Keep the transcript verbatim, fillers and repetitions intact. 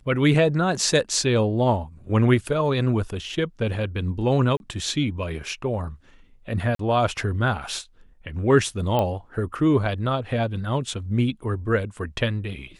But we had not set sail long when we fell in with a ship that had been blown out to sea by a storm, and had lost her masts, and worse than all, her crew had not had an ounce of meat or bread for ten days.